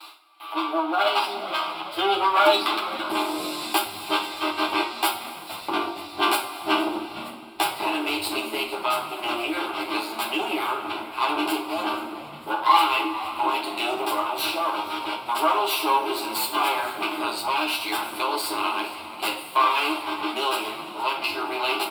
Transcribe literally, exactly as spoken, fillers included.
the horizon, to the horizon. Kind of makes me think about the new year, because the new year, how do we get better? Well, I'm going to do the Ruddle Show. The Ruddle Show is inspired because last year, Phyllis and I hit five million lecture-related